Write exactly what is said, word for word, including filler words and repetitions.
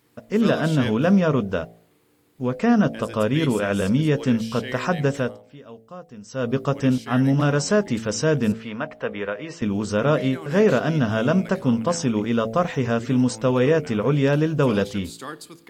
إلا أنه لم يرد. وكانت تقارير إعلامية قد تحدثت في أوقات سابقة عن ممارسات فساد في مكتب رئيس الوزراء، غير أنها لم تكن تصل إلى طرحها في المستويات العليا للدولة.